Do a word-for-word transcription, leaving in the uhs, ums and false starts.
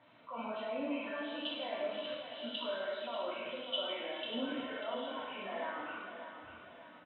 Como ya indica su cero, sus colores favoritos son el azul, rosa y naranja.